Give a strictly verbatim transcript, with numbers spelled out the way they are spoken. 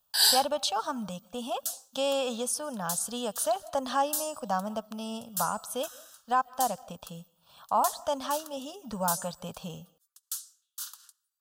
پیارے بچوں، ہم دیکھتے ہیں کہ یسوع ناصری اکثر تنہائی میں خداوند اپنے باپ سے رابطہ رکھتے تھے اور تنہائی میں ہی دعا کرتے تھے۔